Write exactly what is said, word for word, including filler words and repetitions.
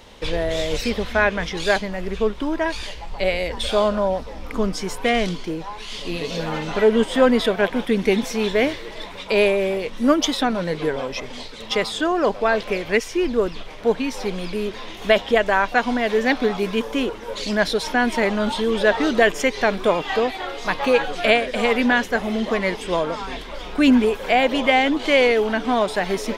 I fitofarmaci usati in agricoltura eh, sono consistenti in, in produzioni soprattutto intensive e non ci sono nel biologico, c'è solo qualche residuo, pochissimi di vecchia data, come ad esempio il D D T, una sostanza che non si usa più dal settantotto ma che è, è rimasta comunque nel suolo. Quindi è evidente una cosa, che si